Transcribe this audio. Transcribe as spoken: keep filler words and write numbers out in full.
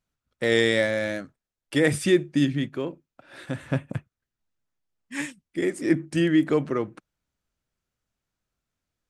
Eh, ¿qué científico, qué científico propuso